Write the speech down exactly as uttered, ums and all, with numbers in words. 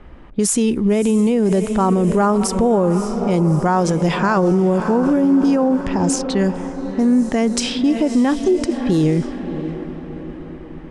You see, Reddy knew that Farmer Brown's boy and Browser the Hound were over in the old pasture, and that he had nothing to fear.